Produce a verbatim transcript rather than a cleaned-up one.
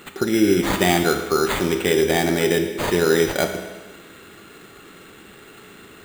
pretty standard for syndicated animated series.